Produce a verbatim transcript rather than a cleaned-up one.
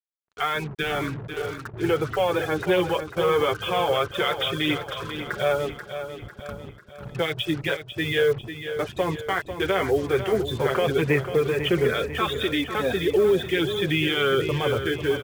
and um, you know, the Father has no whatsoever power to actually um, to actually get the, uh, the sons back to them, or the daughters back to them. Custody for their children. Uh, custody, custody yeah. always goes to the, uh, the mother. To, to,